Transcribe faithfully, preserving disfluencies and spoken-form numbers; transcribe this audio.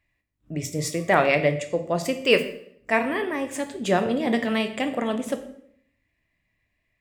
bisnis retail ya, dan cukup positif karena naik satu jam ini ada kenaikan kurang lebih